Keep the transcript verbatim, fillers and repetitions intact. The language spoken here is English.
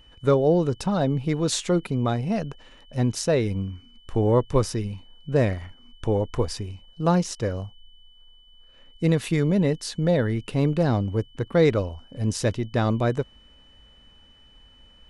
though all the time he was stroking my head and saying, "Poor pussy, there, poor pussy, lie still." In a few minutes Mary came down with the cradle and set it down by the